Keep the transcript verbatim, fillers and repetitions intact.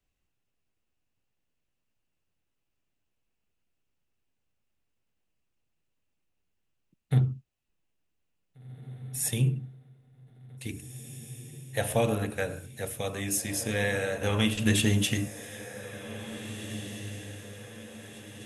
Sim. Que é foda, né, cara? É foda isso. Isso é realmente deixa a gente